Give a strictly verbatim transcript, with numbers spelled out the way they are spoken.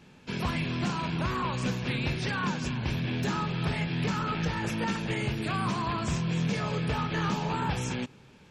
Fight the powers that be, just don't pick on destiny, cause you don't know us.